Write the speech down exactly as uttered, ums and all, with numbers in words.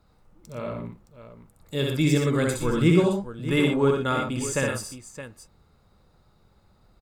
Um, if these immigrants were legal, they would not be sent